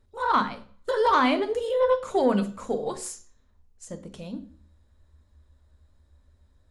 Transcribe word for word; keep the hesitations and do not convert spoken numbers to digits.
"Why, the Lion and the Unicorn, of course," said the king.